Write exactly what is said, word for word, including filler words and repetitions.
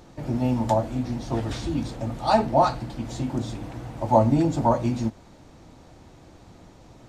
the name of our agents overseas, and I want to keep secrecy of our names of our agents.